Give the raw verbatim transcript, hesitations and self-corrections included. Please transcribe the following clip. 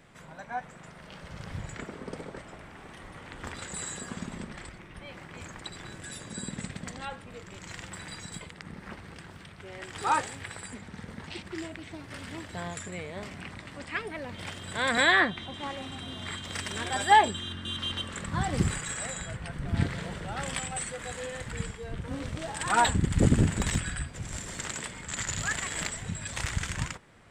Malakat. बस सांकरे हैं उठांग हला हां हां उठा ले ना कर रे अरे हां